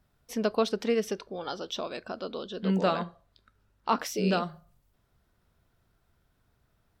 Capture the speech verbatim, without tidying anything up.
Mislim da košta trideset kuna za čovjeka da dođe do gore. Da. Aksi. Da.